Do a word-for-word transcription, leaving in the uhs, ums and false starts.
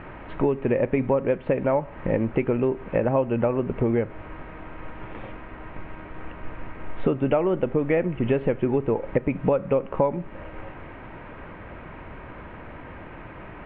Let's go to the EpicBot website now and take a look at how to download the program. So to download the program, you just have to go to epic bot dot com